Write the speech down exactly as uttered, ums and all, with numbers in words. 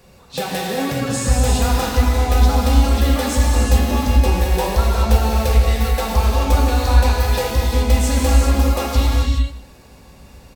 Já relembro do céu, já bateu com as novinhas, hoje vai ser tudo de bom. Tô bolada na mão, oitenta cavalo, manda larga. Chegou o fim de semana, vou partir.